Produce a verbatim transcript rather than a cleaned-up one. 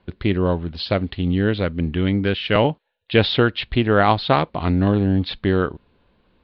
with Peter over the seventeen years I've been doing this show. Just search Peter Alsop on Northern Spirit.